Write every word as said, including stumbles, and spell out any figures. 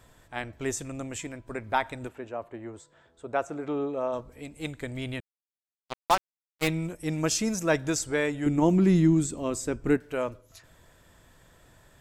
and place it in the machine and put it back in the fridge after use. So that's a little uh, in, inconvenient. But in, in machines like this where you normally use a separate uh,